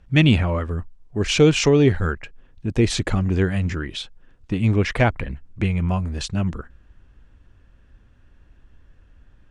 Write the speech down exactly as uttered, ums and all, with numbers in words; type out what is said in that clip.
Many, however, were so sorely hurt that they succumbed to their injuries, the English captain being among this number.